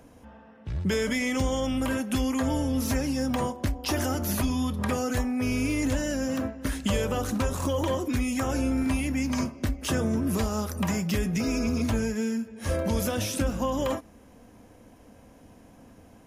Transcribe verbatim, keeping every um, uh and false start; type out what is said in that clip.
ببین عمر دو روزه ما چقدر زود داره میره، یه وقت به خواب میای میبینی که اون وقت دیگه دیره. گذشته ها